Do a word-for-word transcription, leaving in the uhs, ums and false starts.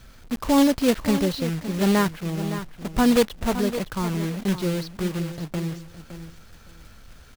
Equality of conditions is the natural law upon which public economy and jurisprudence are based.